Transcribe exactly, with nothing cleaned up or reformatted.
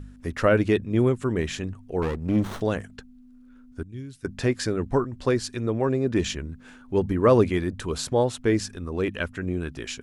They try to get new information or a new plant. The news that takes an important place in the morning edition will be relegated to a small space in the late afternoon edition.